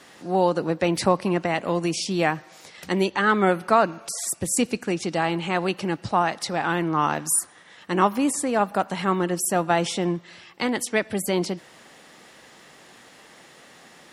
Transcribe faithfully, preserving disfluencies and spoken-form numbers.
war that we've been talking about all this year, and the armour of God specifically today, and how we can apply it to our own lives. And obviously I've got the helmet of salvation, and it's represented